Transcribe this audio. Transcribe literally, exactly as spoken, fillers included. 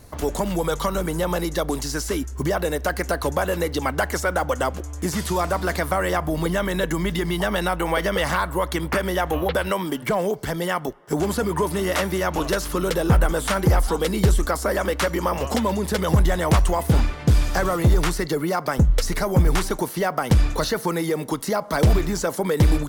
Will come with economy, Yamani Jabo, and just say, who be at an attack attack or bad energy, my dark is a double double. Is it to adapt like a variable? When Yaman do medium, Yaman, I don't want Yaman hard rock in Pemiable, what no me, John Hope Pemiable. A woman semi grove near enviable, just follow the ladder, my Sunday afro, many years to Kasaya, make Kabi Mamma, Kuma Munteme Hondiana, what to offer. Era who said Jerry Abine, Sika woman who said Kofi Abine, Kwashefone Yam Kotia Pai, who be this for many